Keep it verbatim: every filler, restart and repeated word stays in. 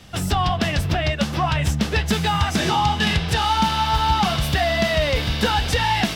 Soul made us pay the price. They took us and all they